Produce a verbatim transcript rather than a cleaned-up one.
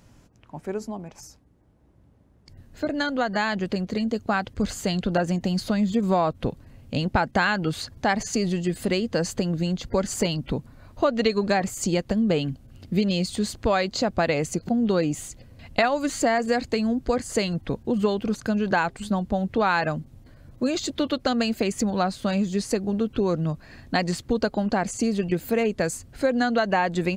Confira os números. Fernando Haddad tem trinta e quatro por cento das intenções de voto. Empatados, Tarcísio de Freitas tem vinte por cento. Rodrigo Garcia também. Vinícius Poit aparece com dois por cento. Elvis César tem um por cento. Os outros candidatos não pontuaram. O Instituto também fez simulações de segundo turno. Na disputa com Tarcísio de Freitas, Fernando Haddad vem